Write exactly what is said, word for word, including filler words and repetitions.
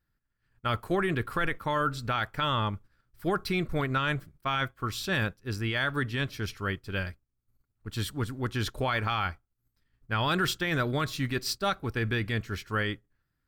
Now, according to credit cards dot com, fourteen point nine five percent is the average interest rate today, which is which, which is quite high. Now, understand that once you get stuck with a big interest rate,